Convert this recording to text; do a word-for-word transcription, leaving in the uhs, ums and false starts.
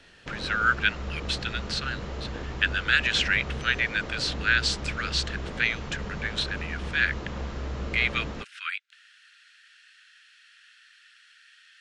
preserved an obstinate silence, and the magistrate, finding that this last thrust had failed to produce any effect, gave up the